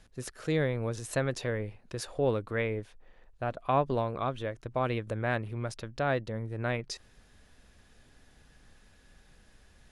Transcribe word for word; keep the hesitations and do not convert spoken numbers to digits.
This clearing was a cemetery, this hole a grave, that oblong object the body of the man who must have died during the night.